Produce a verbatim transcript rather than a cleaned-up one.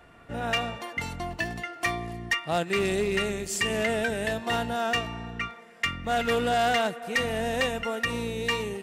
Ani semana manula ke bonita